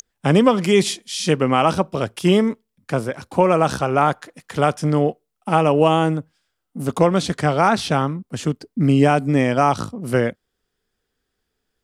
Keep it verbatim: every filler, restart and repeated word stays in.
אני מרגיש שבמהלך הפרקים, כזה, הכל הלך חלק, הקלטנו על הוואן, וכל מה שקרה שם, פשוט מיד נערך, ו...